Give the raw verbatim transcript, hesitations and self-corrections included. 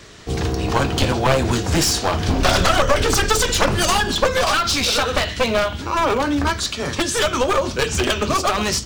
He won't get away with this one. No, no, break it, six to six, swim your lines, swim your lines! Can't you shut that thing up? No, only Max can. It's the end of the world. It's the end of the world. He's done this